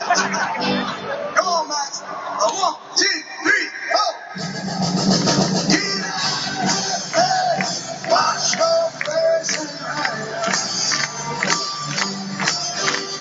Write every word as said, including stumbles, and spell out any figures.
Come on, Max. One, two, three, go. Hey, watch your face and